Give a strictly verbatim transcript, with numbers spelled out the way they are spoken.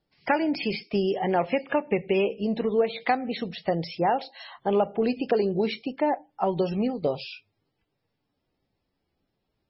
Cal insistir en el fet que el P P introdueix canvis substancials en la política lingüística el dos mil dos.